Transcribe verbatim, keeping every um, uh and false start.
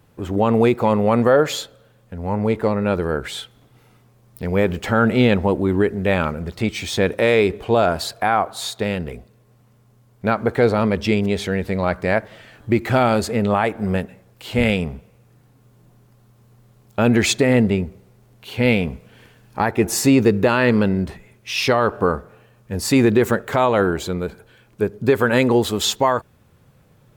It was one week on one verse and one week on another verse. And we had to turn in what we'd written down. And the teacher said, A plus, outstanding. Not because I'm a genius or anything like that, because enlightenment came. Understanding came. I could see the diamond sharper and see the different colors and the, the different angles of spark.